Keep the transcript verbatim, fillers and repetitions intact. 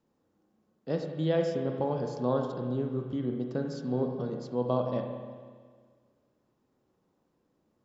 S B I Singapore has launched a new rupee remittance mode on its mobile app